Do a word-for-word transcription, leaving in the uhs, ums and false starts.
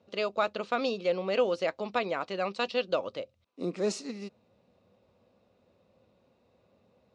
tre o quattro famiglie numerose accompagnate da un sacerdote. In questi